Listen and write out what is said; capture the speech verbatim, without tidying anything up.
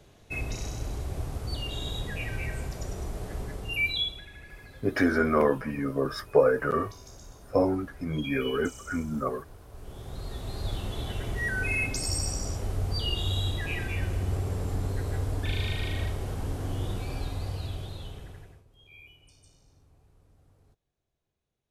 It is an herbivorous spider found in Europe and North